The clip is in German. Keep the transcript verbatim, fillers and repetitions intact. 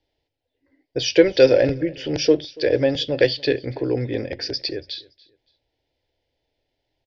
Es stimmt, dass ein Visumschutz der Menschenrechte in Kolumbien existiert.